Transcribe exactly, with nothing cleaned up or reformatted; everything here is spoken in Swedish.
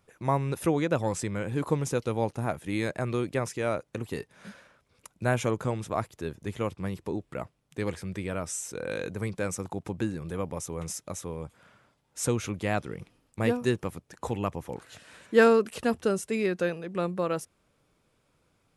man frågade Hans Zimmer, hur kommer det sig att du har valt det här? För det är ändå ganska, eller okej, när Sherlock Holmes var aktiv, det är klart att man gick på opera. Det var liksom deras, det var inte ens att gå på bion, det var bara så en alltså, social gathering. Man gick ja. dit bara för att kolla på folk. Ja, knappt ens det, utan ibland bara